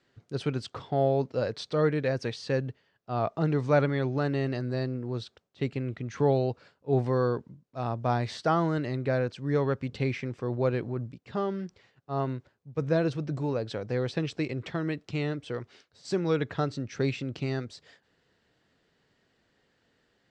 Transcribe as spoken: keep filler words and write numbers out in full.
That's what it's called. Uh, it started, as I said, uh, under Vladimir Lenin and then was taken control over uh, by Stalin and got its real reputation for what it would become. Um, but that is what the gulags are. They are essentially internment camps or similar to concentration camps.